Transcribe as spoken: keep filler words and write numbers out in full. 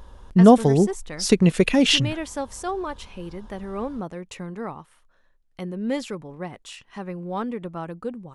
As Novel for her sister, signification. She made herself so much hated that her own mother turned her off, and the miserable wretch, having wandered about a good while,